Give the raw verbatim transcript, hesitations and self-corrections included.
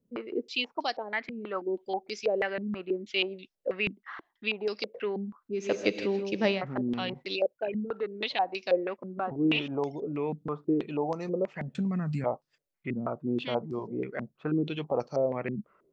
इस चीज़ को बताना चाहिए लोगों को किसी अलग-अलग मीडियम से वी वीडियो के थ्रू, ये सब के थ्रू कि भाई ऐसा था हुँ। इसलिए अब कर लो दिन में शादी कर लो कोई बात नहीं। वही लोग लोग बस ये लोगों ने मतलब फैशन बना दिया कि रात में हुँ, शादी हुँ। होगी। एक्चुअल में तो जो प्रथा है हमारे